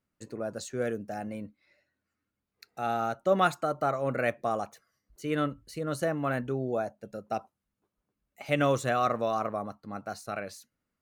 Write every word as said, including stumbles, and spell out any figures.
se tulee tässä hyödyntää, niin uh, Thomas Tatar, Ondrej Palat. Siinä on, siinä on semmoinen duo, että tota, he nousee arvoa arvaamattomaan tässä sarjassa.